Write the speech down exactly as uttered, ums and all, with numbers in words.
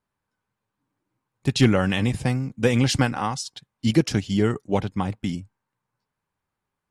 "Did you learn anything?" the Englishman asked, eager to hear what it might be.